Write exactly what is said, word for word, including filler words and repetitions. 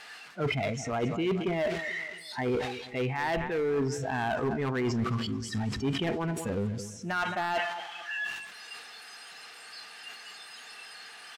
Okay, so I did get, I they had those uh, oatmeal raisin cookies, so I did get one of those. Not bad.